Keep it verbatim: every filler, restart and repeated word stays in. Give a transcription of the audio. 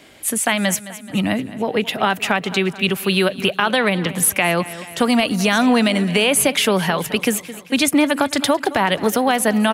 It's the same as, you know, what we I've tried to do with Beautiful You at the other end of the scale, talking about young women and their sexual health, because we just never got to talk about it. It was always a not